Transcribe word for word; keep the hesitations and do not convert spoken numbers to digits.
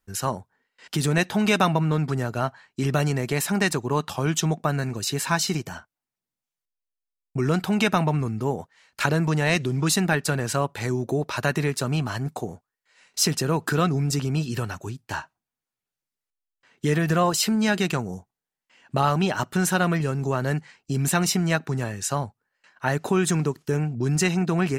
하면서 기존의 통계방법론 분야가 일반인에게 상대적으로 덜 주목받는 것이 사실이다. 물론 통계방법론도 다른 분야의 눈부신 발전에서 배우고 받아들일 점이 많고 실제로 그런 움직임이 일어나고 있다. 예를 들어 심리학의 경우 마음이 아픈 사람을 연구하는 임상심리학 분야에서 알코올 중독 등 문제 행동을